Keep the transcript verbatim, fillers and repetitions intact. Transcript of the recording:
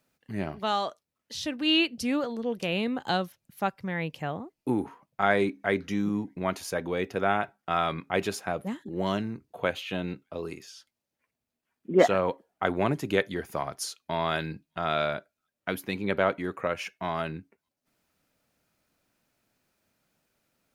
Yeah. Well, should we do a little game of Fuck, Marry, Kill? Ooh, I I do want to segue to that. Um, I just have yeah. one question, Elise. Yeah. So I wanted to get your thoughts on, uh, I was thinking about your crush on